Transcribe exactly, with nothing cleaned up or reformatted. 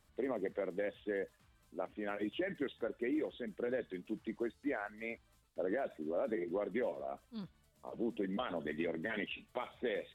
prima che perdesse la finale di Champions, perché io ho sempre detto in tutti questi anni, ragazzi, guardate che Guardiola mm. ha avuto in mano degli organici pazzeschi,